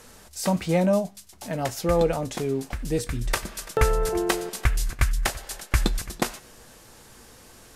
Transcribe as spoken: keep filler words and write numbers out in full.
some piano, and I'll throw it onto this beat.